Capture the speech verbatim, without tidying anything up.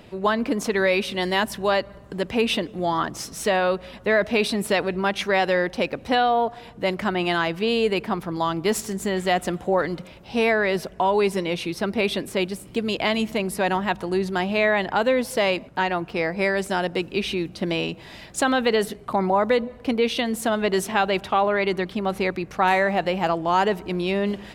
one consideration, and that's what the patient wants. So there are patients that would much rather take a pill than coming in I V. They come from long distances. That's important. Hair is always an issue. Some patients say, just give me anything so I don't have to lose my hair. And others say, I don't care. Hair is not a big issue to me. Some of it is comorbid conditions. Some of it is how they've tolerated their chemotherapy prior. Have they had a lot of immune